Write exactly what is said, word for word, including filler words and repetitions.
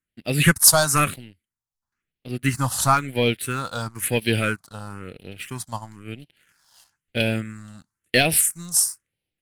Also ich habe zwei Sachen, also die ich noch sagen wollte, äh, bevor wir halt äh, äh, Schluss machen würden. Ähm, erstens